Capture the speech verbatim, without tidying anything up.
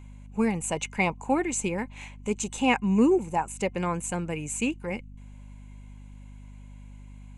We're in such cramped quarters here that you can't move without stepping on somebody's secret.